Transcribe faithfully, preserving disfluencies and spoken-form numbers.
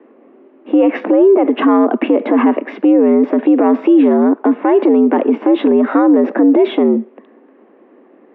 He explained that the child appeared to have experienced a febrile seizure, a frightening but essentially harmless condition.